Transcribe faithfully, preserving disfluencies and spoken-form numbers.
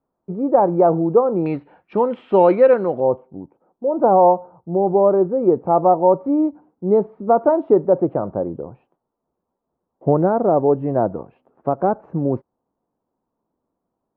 در یهودا نیز چون سایر نقاط بود، منتها مبارزه طبقاتی نسبتاً شدت کمتری داشت. هنر رواجی نداشت، فقط موسیقی